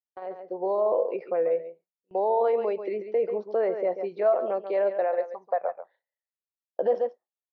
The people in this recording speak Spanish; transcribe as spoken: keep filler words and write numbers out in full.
estuvo, híjole, muy, muy triste y justo decía así, yo no quiero otra vez un perro. Después